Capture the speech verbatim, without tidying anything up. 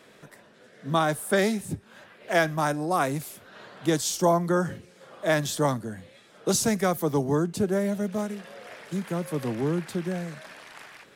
my faith and my life get stronger and stronger. Let's thank God for the word today, everybody. Thank God for the word today.